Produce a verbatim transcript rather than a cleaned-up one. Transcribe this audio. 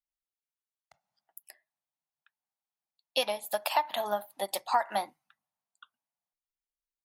It is the capital of the department.